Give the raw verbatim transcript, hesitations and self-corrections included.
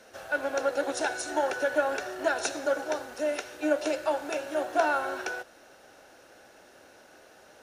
안면만 타고 잡지 못할 건 나 지금 너를 원해 이렇게 얽매여봐